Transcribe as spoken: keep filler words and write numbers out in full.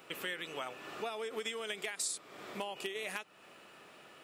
Faring well. Well, with the oil and gas market, it had